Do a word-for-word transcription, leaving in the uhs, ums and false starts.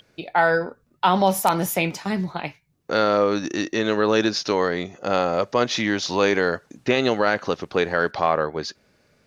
are almost on the same timeline. Uh, in a related story, uh, a bunch of years later, Daniel Radcliffe, who played Harry Potter, was